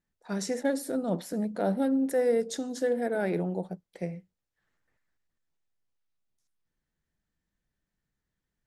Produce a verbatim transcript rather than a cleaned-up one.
다시 살 수는 없으니까 현재에 충실해라 이런 거 같아.